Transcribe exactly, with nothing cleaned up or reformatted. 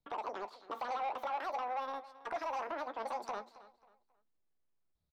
بس يعني لو بس لو عادي لو اكون حاجه زي بعضها كان مفيش مشكله.